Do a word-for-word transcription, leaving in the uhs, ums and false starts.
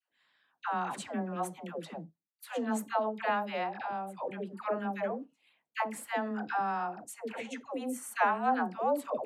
a v čem je vlastně dobře. Což nastalo právě v období koronaviru, tak jsem si trošičku víc sáhla na to, co